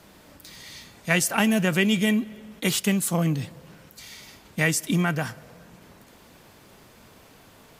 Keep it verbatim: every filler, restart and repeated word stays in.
Er ist einer der wenigen echten Freunde. Er ist immer da.